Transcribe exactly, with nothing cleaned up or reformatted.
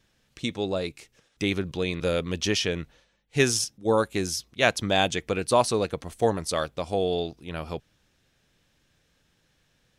people like David Blaine, the magician, his work is, yeah, it's magic, but it's also like a performance art. The whole, you know, he'll